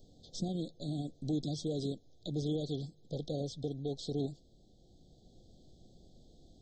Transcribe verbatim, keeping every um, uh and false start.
С нами э, будет на связи обозреватель портала спортбокс точка ру